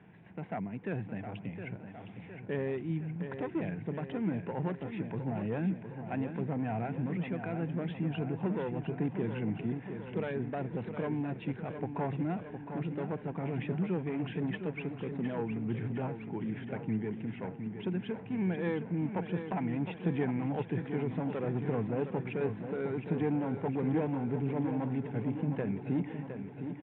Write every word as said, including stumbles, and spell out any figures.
Ta sama i to jest najważniejsze. I kto wie, zobaczymy, po owocach się poznaje, a nie po zamiarach. Może się okazać właśnie, że duchowe owoce tej pielgrzymki, która jest bardzo skromna, cicha, pokorna, może te owoce okażą się dużo większe niż to wszystko, co miałoby być w blasku i w takim wielkim szoku. Przede wszystkim poprzez pamięć codzienną o tych, którzy są teraz w drodze, poprzez codzienną, pogłębioną, wydłużoną modlitwę w ich intencji,